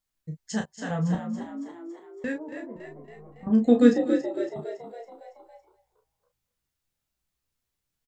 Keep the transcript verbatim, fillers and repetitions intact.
言っちゃったらもう、韓国人